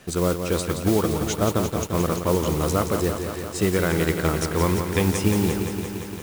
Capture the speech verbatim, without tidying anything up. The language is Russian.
Называют часто горным штатом, потому что он расположен на западе североамериканского континента.